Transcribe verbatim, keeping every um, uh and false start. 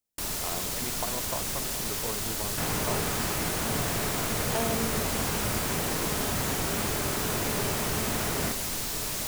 Um, any final thoughts on this one before we move on to the call? Um,